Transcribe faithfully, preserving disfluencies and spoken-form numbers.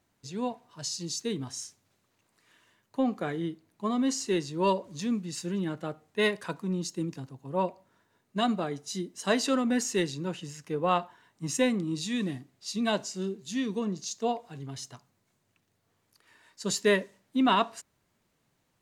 ージを発信しています。今回このメッセージを準備するにあたって確認してみたところ、ナンバーいち、最初のメッセージの日付はにせんにじゅうねんしがつじゅうごにちとありました。そして今アップ